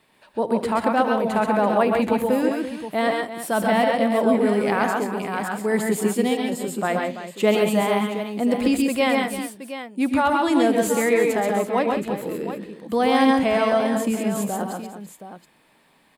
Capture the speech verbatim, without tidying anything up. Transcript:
What we talk about when we talk about white people food, and subhead, and what we really ask is we ask, where's the seasoning? This is by Jenny Zhang, and the piece begins. You probably know the stereotype of white people food, bland, pale, and seasoned stuff.